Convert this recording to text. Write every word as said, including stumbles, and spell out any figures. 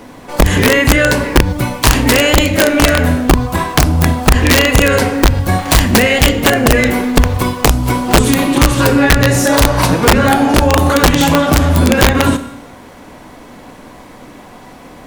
Les vieux, méritent mieux. Les vieux, méritent mieux. On suit tous le même dessin, le même amour au cœur du chemin, le même